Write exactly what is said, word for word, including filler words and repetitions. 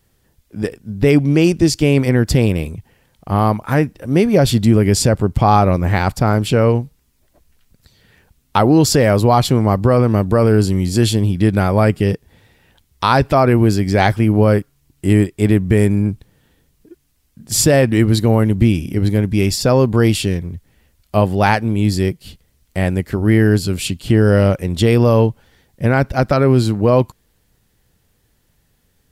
They made this game entertaining. Um, I maybe I should do like a separate pod on the halftime show. I will say I was watching with my brother. My brother is a musician. He did not like it. I thought it was exactly what it, it had been said it was going to be. It was going to be a celebration of Latin music and the careers of Shakira and J-Lo. And I, I thought it was well